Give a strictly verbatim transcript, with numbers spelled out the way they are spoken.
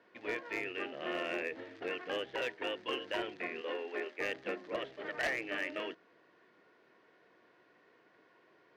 We're feeling high. We'll toss our troubles down below. We'll get across with a bang, I know.